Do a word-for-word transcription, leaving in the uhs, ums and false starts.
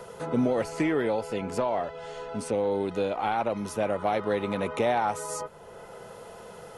the more ethereal things are. And so the atoms that are vibrating in a gas